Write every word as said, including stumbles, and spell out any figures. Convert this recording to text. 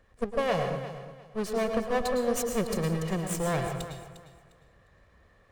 The bear was like a bottomless pit of intense light.